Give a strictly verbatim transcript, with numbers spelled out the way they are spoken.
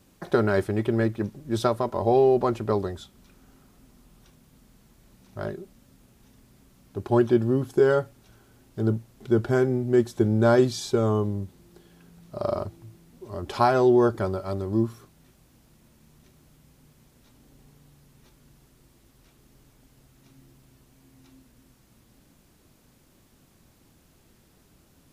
X-Acto knife and you can make yourself up a whole bunch of buildings. Right? The pointed roof there, and the, the pen makes the nice um, uh, uh, tile work on the, on the roof.